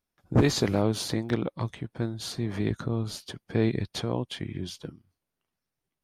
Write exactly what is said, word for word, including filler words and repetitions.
This allows single occupancy vehicles to pay a toll to use them.